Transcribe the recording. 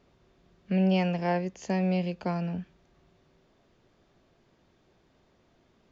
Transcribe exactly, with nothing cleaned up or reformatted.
мне нравится американо